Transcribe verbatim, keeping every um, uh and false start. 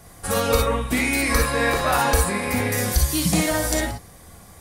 Solo rompirte fácil. Quisiera ser